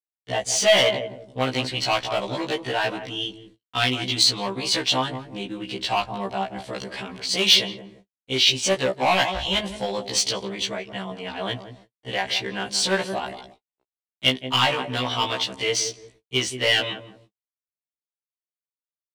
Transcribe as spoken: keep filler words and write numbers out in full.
That said, one of the things we talked about a little bit that I would be, I need to do some more research on, maybe we could talk more about in a further conversation, is she said there are a handful of distilleries right now on the island that actually are not certified. And I don't know how much of this is them